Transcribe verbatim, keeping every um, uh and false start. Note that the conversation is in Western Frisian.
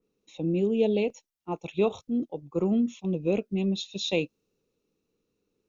famyljelid hat rjochten op grûn fan de wurknimmersfersikering.